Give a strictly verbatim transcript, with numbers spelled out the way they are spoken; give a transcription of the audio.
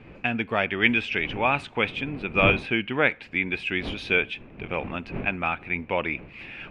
and the greater industry to ask questions of those who direct the industry's research, development and marketing body.